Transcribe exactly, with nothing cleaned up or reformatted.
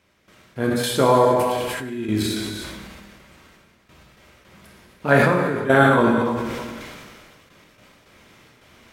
and starved trees. I hunker down